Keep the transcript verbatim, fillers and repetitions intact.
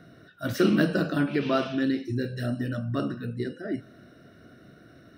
अरसल मेहता कांड के बाद मैंने इधर ध्यान देना बंद कर दिया था।